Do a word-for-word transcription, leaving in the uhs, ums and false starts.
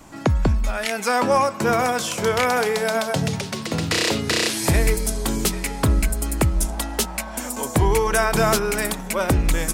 蔓延在我的血液。嘿，我不大的灵魂病